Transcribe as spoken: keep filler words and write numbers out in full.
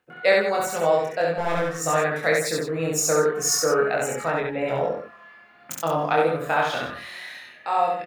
every once in a while, a modern designer tries to reinsert the skirt as a kind of male um, item of fashion. Um,